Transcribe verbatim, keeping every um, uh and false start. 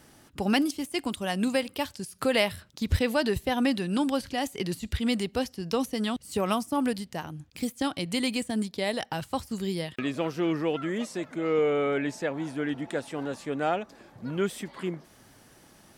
pour manifester contre la nouvelle carte scolaire qui prévoit de fermer de nombreuses classes et de supprimer des postes d'enseignants sur l'ensemble du Tarn. Christian est délégué syndical à Force ouvrière. Les enjeux aujourd'hui, c'est que les services de l'éducation nationale ne suppriment